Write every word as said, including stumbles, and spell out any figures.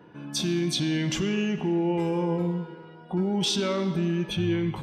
轻轻吹过故乡的天空。